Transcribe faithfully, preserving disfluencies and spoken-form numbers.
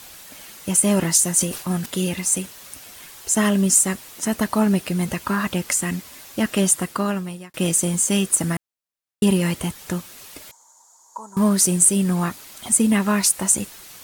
ja seurassasi on Kirsi. Psalmissa sata kolmekymmentäkahdeksan, jakeesta kolme jakeeseen seitsemän kirjoitettu. Kun huusin sinua, sinä vastasit.